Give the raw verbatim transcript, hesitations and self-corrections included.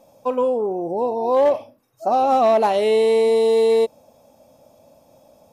lù xó lại